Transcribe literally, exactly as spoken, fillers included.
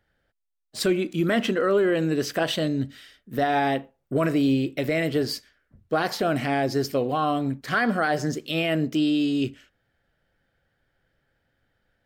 So you, you mentioned earlier in the discussion that one of the advantages Blackstone has is the long time horizons and the